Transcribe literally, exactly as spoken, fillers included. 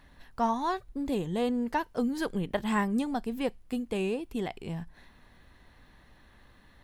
có thể lên các ứng dụng để đặt hàng, nhưng mà cái việc kinh tế thì lại